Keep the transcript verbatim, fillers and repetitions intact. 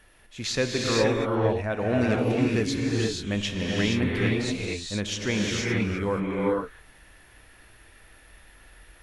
She said the girl had had only a few visitors, mentioning Raymond Case and a stranger from New York.